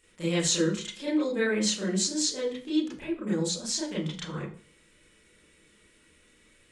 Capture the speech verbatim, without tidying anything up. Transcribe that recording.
They have served to kindle various furnaces and feed the paper mills a second time.